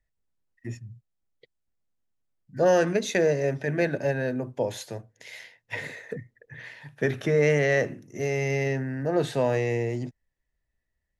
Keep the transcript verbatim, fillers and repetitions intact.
Sì, sì. No, invece per me è l'opposto. Perché, eh, non lo so, eh,